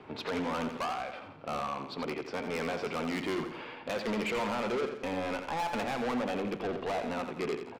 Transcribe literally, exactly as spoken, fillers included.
in Streamline five. Um, somebody had sent me a message on YouTube asking me to show them how to do it, and I happen to have one that I need to pull the Platin out to get it